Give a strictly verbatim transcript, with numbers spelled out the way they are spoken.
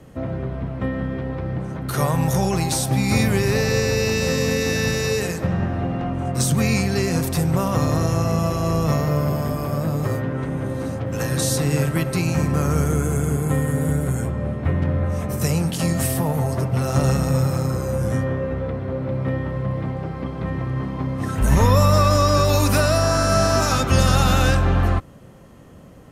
Come, Holy Spirit, as we lift him up. Blessed Redeemer, thank you for the blood. Oh, the blood.